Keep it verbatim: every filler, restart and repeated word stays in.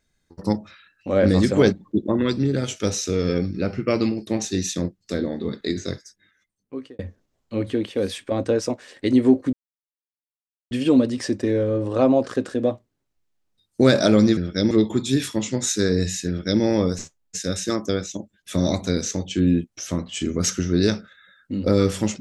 Attends. Ouais, Mais du coup, ouais, forcément. depuis un an et demi, là, je passe euh, la plupart de mon temps, c'est ici en Thaïlande, ouais, exact. Ok. Ok, ok, ouais, super intéressant. Et niveau coût de vie, on m'a dit que c'était euh, vraiment très très bas. Ouais, alors niveau vraiment le coût de vie, franchement, c'est c'est vraiment euh, c'est assez intéressant. Enfin, intéressant, tu, enfin, tu vois ce que je veux dire. Hmm. Euh, franchement,